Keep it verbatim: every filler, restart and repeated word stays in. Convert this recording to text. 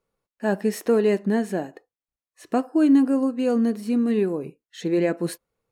как и сто лет назад, спокойно голубел над землей, шевеля пустым